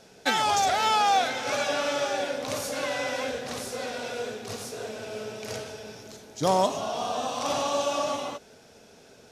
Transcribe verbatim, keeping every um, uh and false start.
John.